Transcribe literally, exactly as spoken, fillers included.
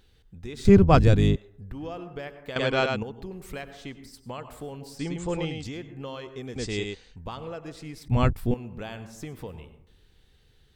দেশের বাজারে dual back ক্যামেরার নতুন ফ্ল্যাগশিপ স্মার্টফোন সিম্ফনি জেড নয় এনেছে বাংলাদেশি স্মার্টফোন ব্র্যান্ড সিম্ফনি।